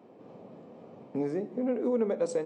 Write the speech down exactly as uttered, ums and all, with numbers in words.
nzi ino una meda sen